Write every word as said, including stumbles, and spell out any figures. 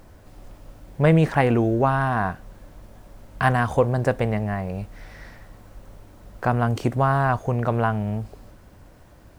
ไม่มีใครรู้ว่าอนาคตมันจะเป็นยังไงกำลังคิดว่าคุณกำลัง